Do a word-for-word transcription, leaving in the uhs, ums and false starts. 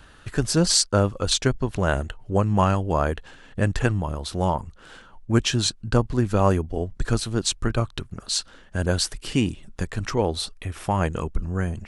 It consists of a strip of land one mile wide and ten miles long, which is doubly valuable because of its productiveness and as the key that controls a fine open range.